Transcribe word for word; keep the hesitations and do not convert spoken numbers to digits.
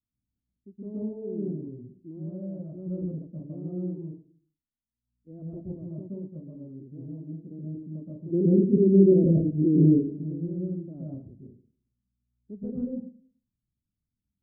Então, não é a Câmara que está falando, é a população que está falando, que realmente o trânsito não está funcionando. Eu queria lembrar do governo Cássio. Referente